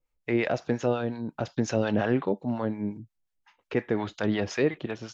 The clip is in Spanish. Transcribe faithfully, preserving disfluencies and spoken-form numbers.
Eh, ¿has pensado en, has pensado en algo como en qué te gustaría hacer? ¿Quieres